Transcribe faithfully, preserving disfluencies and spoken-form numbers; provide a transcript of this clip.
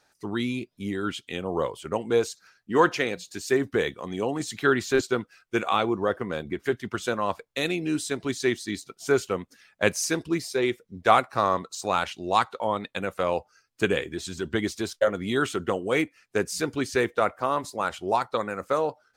three years in a row. So don't miss your chance to save big on the only security system that I would recommend. Get fifty percent off any new SimpliSafe system at simplisafe.com slash locked on NFL today. This is their biggest discount of the year, so don't wait. That's simplisafe.com slash locked on NFL.